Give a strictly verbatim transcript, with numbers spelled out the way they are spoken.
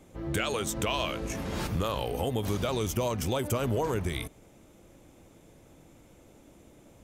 Dallas Dodge, now home of the Dallas Dodge Lifetime Warranty.